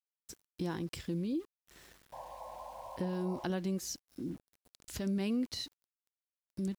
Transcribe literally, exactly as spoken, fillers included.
ja ein Krimi. Ähm, allerdings vermengt mit